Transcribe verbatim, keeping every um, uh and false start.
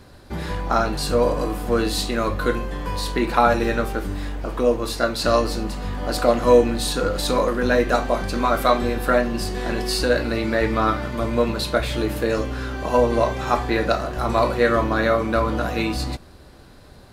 and sort of was, you know, couldn't speak highly enough of, of global stem cells, and has gone home and so, sort of relayed that back to my family and friends, and it's certainly made my my mum especially feel a whole lot happier that I'm out here on my own, knowing that he's